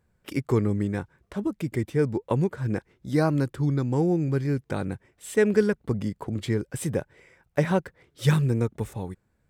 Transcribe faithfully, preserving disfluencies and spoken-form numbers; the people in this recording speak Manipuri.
ꯏꯀꯣꯅꯣꯃꯤꯅ ꯊꯕꯛꯀꯤ ꯀꯩꯊꯦꯜꯕꯨ ꯑꯃꯨꯛ ꯍꯟꯅ ꯌꯥꯝꯅ ꯊꯨꯅ ꯃꯑꯣꯡ ꯃꯔꯤꯜ ꯇꯥꯅ ꯁꯦꯝꯒꯠꯂꯛꯄꯒꯤ ꯈꯣꯡꯖꯦꯜ ꯑꯁꯤꯗ ꯑꯩꯍꯥꯛ ꯌꯥꯝꯅ ꯉꯛꯄ ꯐꯥꯎꯏ ꯫